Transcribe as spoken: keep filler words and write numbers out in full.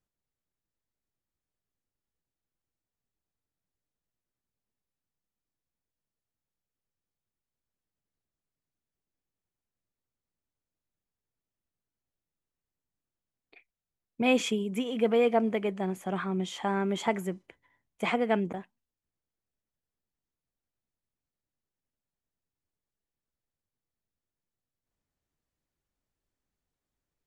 ماشي، دي ايجابيه جامده جدا الصراحه، مش ه... مش هكذب. دي حاجه جامده.